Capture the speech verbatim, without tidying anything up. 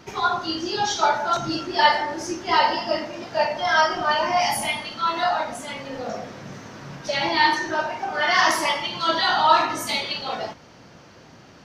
Form की थी और शॉर्ट फॉर्म की थी, आज हम उसी के आगे कंटिन्यू करते हैं। आज हमारा है असेंडिंग ऑर्डर और डिसेंडिंग ऑर्डर। क्या है आज का टॉपिक हमारा? असेंडिंग ऑर्डर और डिसेंडिंग ऑर्डर।